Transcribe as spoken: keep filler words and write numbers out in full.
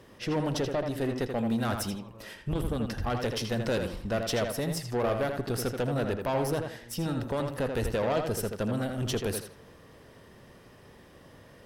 și vom încerca diferite combinații. Nu sunt alte accidentări, dar cei absenți vor avea câte o săptămână de pauză, ținând cont că peste o altă săptămână începe